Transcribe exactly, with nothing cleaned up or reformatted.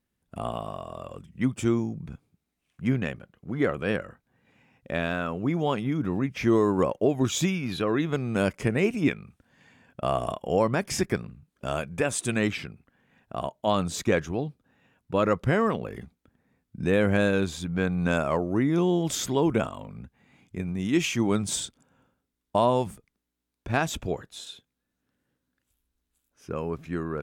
uh, YouTube, you name it. We are there. And we want you to reach your uh, overseas or even uh, Canadian uh, or Mexican uh, destination uh, on schedule. But apparently, there has been a real slowdown in the issuance of passports. So if you're uh,